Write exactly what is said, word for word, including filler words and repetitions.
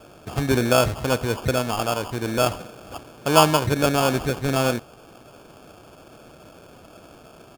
الحمد لله والصلاة والسلام على رسول الله. اللهم اغفر لنا ولشيخنا